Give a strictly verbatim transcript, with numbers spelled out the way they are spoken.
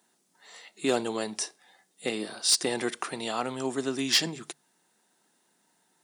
He underwent a uh, standard craniotomy over the lesion. You